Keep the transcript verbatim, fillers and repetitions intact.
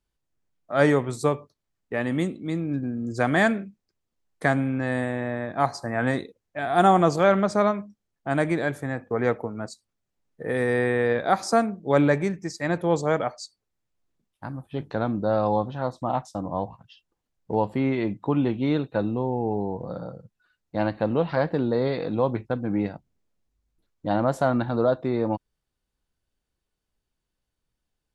ايوه بالظبط. يعني مين مين زمان كان آه، احسن. يعني انا وانا صغير مثلا، انا جيل الفينات وليكن مثلا، آه، احسن ولا جيل التسعينات وهو صغير احسن؟ يا عم مفيش الكلام ده، هو مفيش حاجة اسمها أحسن وأوحش. هو في كل جيل كان له آه، يعني كان له الحاجات اللي إيه اللي هو بيهتم بيها. يعني مثلا إحنا دلوقتي